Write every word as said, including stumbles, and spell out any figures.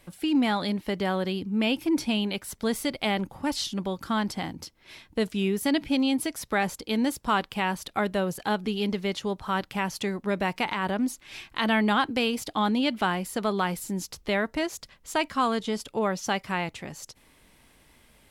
Female infidelity may contain explicit and questionable content. The views and opinions expressed in this podcast are those of the individual podcaster Rebecca Adams and are not based on the advice of a licensed therapist, psychologist, or psychiatrist.